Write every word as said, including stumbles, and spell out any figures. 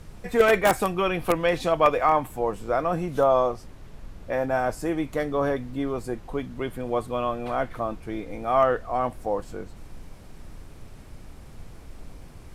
Joey got some good information about the armed forces. I know he does. And uh, see if he can go ahead and give us a quick briefing what's going on in our country, in our armed forces.